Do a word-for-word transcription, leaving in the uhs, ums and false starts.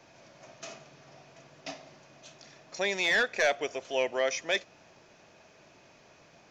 Clean the air cap with the flow brush. Make